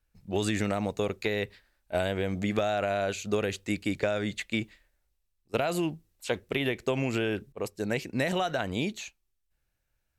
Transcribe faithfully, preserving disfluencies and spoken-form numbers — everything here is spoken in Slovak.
vozíš ju na motorke, ja neviem, vyváraš do reštiky, kávičky. Zrazu však príde k tomu, že proste nech, nehľadá nič